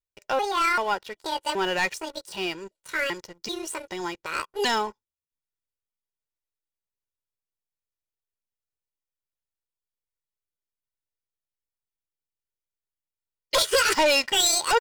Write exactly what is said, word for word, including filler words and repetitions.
oh yeah, I'll watch your kids, and when it actually became time to do something like that, no. I agree.